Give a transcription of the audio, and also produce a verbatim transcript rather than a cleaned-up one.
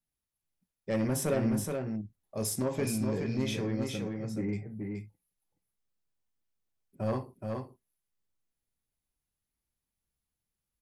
يعني مثلا يعني مثلا اصناف ال- أصناف ال- النشوي مثلا النشوي بتحب مثلا ايه؟ بتحب إيه؟ اه. اه.